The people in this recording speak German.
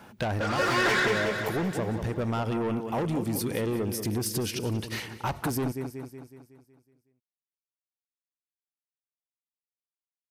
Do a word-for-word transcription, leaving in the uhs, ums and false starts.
Daher der Grund, warum Paper Mario audiovisuell und stilistisch und abgesehen